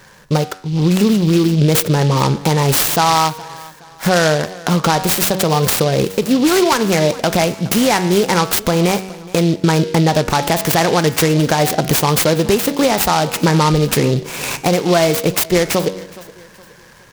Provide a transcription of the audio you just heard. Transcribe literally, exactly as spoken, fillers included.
like really, really missed my mom, and I saw her, oh God, this is such a long story. If you really want to hear it, okay, D M me and I'll explain it in my another podcast, because I don't want to drain you guys of this long story. But basically I saw my mom in a dream, and it was a spiritual...